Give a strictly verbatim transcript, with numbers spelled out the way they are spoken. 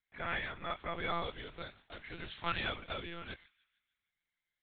Can I? I'm not probably all of you, but I'm sure there's plenty of, of you in it.